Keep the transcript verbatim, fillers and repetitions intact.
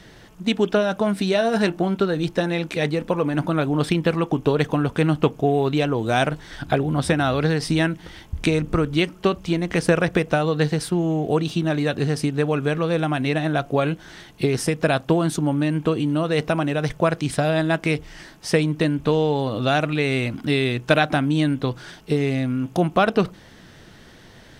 Diputada, confiada desde el punto de vista en el que ayer, por lo menos con algunos interlocutores con los que nos tocó dialogar, algunos senadores decían que el proyecto tiene que ser respetado desde su originalidad, es decir, devolverlo de la manera en la cual eh, se trató en su momento y no de esta manera descuartizada en la que se intentó darle eh, tratamiento. Eh, comparto